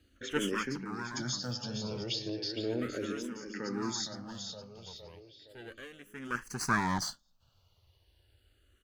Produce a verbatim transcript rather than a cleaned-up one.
explanation is just as the response known as its traverse. So the only thing left to say is